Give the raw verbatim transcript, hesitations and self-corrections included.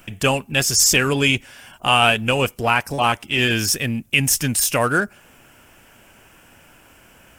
I don't necessarily uh, know if Blacklock is an instant starter.